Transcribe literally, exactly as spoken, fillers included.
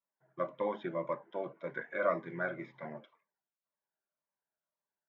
Laktoosivabad tooted eraldi märgistanud.